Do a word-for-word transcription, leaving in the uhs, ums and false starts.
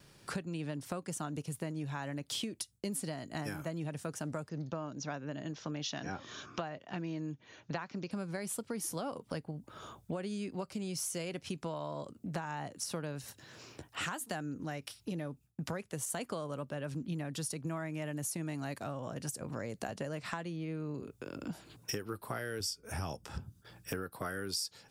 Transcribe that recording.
couldn't even focus on because then you had an acute incident and yeah. then you had to focus on broken bones rather than inflammation. Yeah. But I mean, that can become a very slippery slope. Like, what do you, what can you say to people that sort of has them like, you know, break the cycle a little bit of, you know, just ignoring it and assuming like, oh, I just overate that day. Like, how do you? Uh... It requires help. It requires